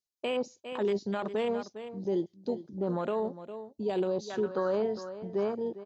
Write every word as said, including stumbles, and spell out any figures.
és a l'est-nord-est del Tuc de Moró i a l'oest-sud-oest del